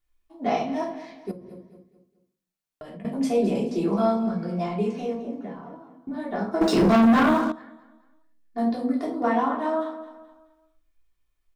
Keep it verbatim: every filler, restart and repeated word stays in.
Đản á, dù bệnh nó cũng sẽ dễ chịu hơn mà người nhà đi theo giúp đỡ, nó đỡ khó chịu hơn đó. Nên tôi mới tính qua đó đó.